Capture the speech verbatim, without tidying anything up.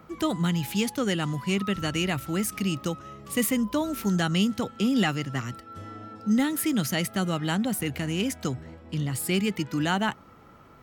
Cuando Manifiesto de la Mujer Verdadera fue escrito, se sentó un fundamento en la verdad. Nancy nos ha estado hablando acerca de esto en la serie titulada